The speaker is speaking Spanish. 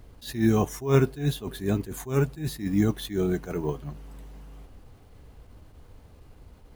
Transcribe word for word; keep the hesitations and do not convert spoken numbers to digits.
ácidos fuertes, oxidantes fuertes y dióxido de carbono.